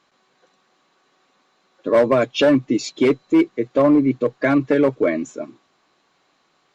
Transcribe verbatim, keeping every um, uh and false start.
Trova accenti schietti e toni di toccante eloquenza.